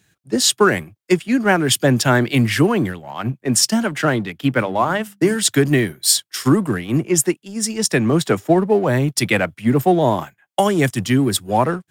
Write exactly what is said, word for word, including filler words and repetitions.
This spring, if you'd rather spend time enjoying your lawn instead of trying to keep it alive, there's good news. TruGreen is the easiest and most affordable way to get a beautiful lawn. All you have to do is water,